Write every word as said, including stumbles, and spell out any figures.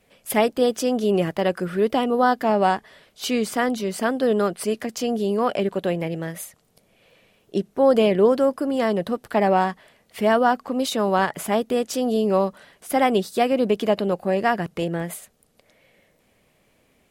最低賃金で働くフルタイムワーカーは週さんじゅうさんドルの追加賃金を得ることになります。一方で労働組合のトップからは、フェアワークコミッションは最低賃金をさらに引き上げるべきだとの声が上がっています。